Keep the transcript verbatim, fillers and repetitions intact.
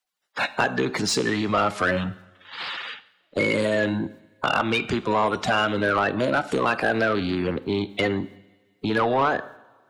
I do consider you my friend. And I meet people all the time, and they're like, man, I feel like I know you. And, and you know what?